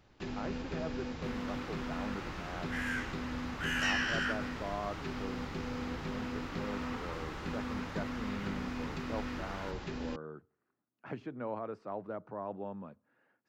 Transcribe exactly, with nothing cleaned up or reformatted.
I should have this thing knuckled down to the mat. Not have that thought or those anxiousness or second guessing or self-doubt, or I should know how to solve that problem. I